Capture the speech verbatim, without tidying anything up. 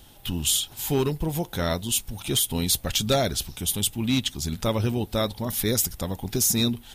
foram provocados por questões partidárias, por questões políticas. Ele estava revoltado com a festa que estava acontecendo